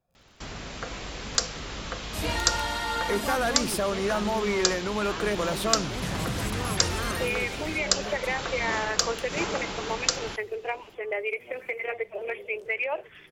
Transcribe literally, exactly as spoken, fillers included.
Está Larisa, unidad móvil número tres, corazón. Eh, muy bien, muchas gracias, José Luis. En estos momentos nos encontramos en la Dirección General de Comercio Interior,